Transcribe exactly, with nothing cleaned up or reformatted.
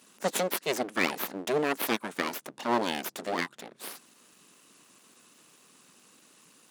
Wyszynski's advice: do not sacrifice the Polonaise to the octaves.